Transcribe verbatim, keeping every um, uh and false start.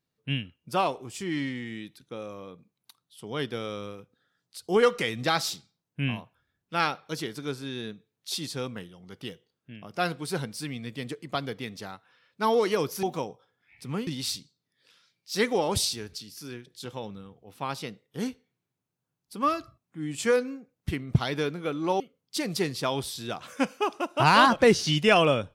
嗯，你知道我去这个所谓的，我有给人家洗，嗯，哦、那而且这个是汽车美容的店，嗯、哦，但是不是很知名的店，就一般的店家。那我也有自狗怎么自己洗，结果我洗了几次之后呢，我发现，哎，怎么铝圈品牌的那个 logo 渐渐消失啊？啊，被洗掉了。